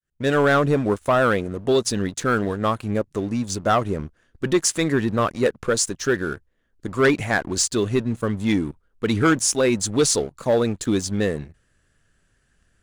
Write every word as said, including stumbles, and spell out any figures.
Men around him were firing, and the bullets in return were knocking up the leaves about him, but Dick's finger did not yet press the trigger. The great hat was still hidden from view, but he heard Slade's whistle calling to his men.